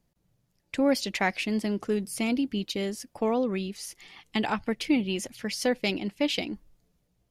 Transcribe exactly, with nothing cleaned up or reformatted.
Tourist attractions include sandy beaches, coral reefs, and opportunities for surfing and fishing.